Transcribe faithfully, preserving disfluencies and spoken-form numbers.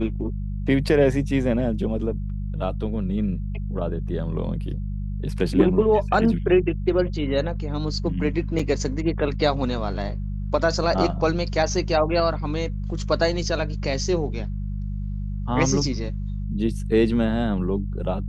बिल्कुल। फ्यूचर ऐसी चीज है ना जो मतलब रातों को नींद उड़ा देती है हम लोगों की, स्पेशली हम बिल्कुल, लोग वो जिस एज में। अनप्रिडिक्टेबल चीज है ना कि हम उसको हम्म, प्रिडिक्ट नहीं कर सकते कि कल क्या होने वाला है। पता चला एक हाँ। पल में क्या से क्या हो गया और हमें कुछ पता ही नहीं चला कि कैसे हो गया। हाँ हम ऐसी लोग चीज है। जिस एज में हैं हम लोग, रात